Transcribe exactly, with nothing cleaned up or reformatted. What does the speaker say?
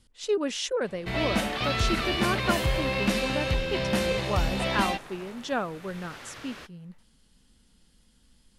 She was sure they would, but she could not help thinking what a pity it was Alfie and Joe were not speaking.